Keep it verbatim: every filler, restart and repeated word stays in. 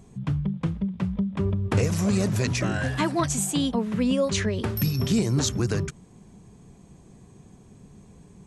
Every adventure... I want to see a real tree. ...begins with a...